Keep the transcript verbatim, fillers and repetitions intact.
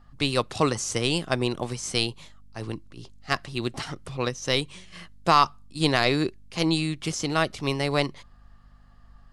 be your policy. I mean, obviously, I wouldn't be happy with that policy. But, you know, can you just enlighten me? And they went,